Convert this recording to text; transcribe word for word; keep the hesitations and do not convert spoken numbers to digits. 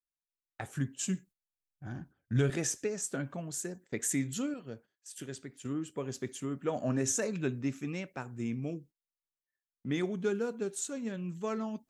elle fluctue. Hein? Le respect, c'est un concept. Fait que c'est dur si tu es respectueux, c'est pas respectueux. Puis là, on essaie de le définir par des mots. Mais au-delà de ça, il y a une volonté